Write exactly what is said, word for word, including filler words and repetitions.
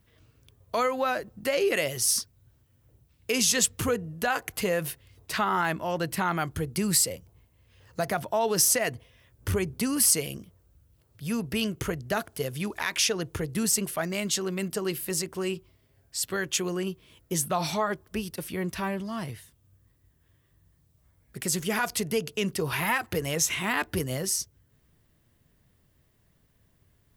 or what day it is. It's just productive time all the time I'm producing. Like I've always said, producing, you being productive, you actually producing financially, mentally, physically, spiritually, is the heartbeat of your entire life. Because if you have to dig into happiness, happiness